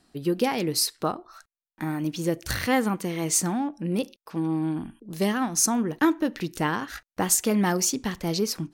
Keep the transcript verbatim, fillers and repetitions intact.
le yoga et le sport. Un épisode très intéressant, mais qu'on verra ensemble un peu plus tard, parce qu'elle m'a aussi partagé son